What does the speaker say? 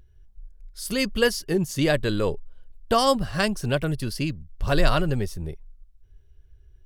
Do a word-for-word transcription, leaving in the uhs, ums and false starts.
"Sleepless in Seattle" లో Tom Hanks నటన చూసి భలే ఆనందమేసింది.